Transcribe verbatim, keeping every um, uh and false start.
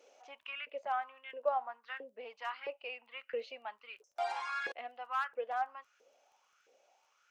बातचीत के लिए किसान यूनियन को आमंत्रण भेजा है केंद्रीय कृषि मंत्री। अहमदाबाद प्रधानमंत्री